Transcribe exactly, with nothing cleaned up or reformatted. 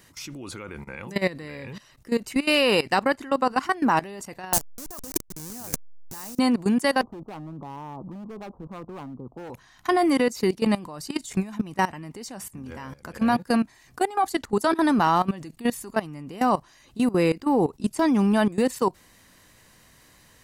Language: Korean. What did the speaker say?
육십오 세가 됐네요. 네, 네. 그 뒤에 나브라틸로바가 한 말을 제가 해석을 해주면 나이는 문제가 되지 않는다. 문제가 돼서도 안 되고 하는 일을 즐기는 것이 중요합니다라는 뜻이었습니다. 네, 그러니까 네. 그만큼 끊임없이 도전하는 마음을 느낄 수가 있는데요. 이 외에도 이천육 년 유에스 오픈